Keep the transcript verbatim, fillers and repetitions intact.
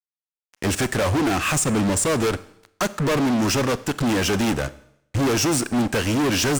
الفكرة هنا حسب المصادر أكبر من مجرد تقنية جديدة، هي جزء من تغيير جذري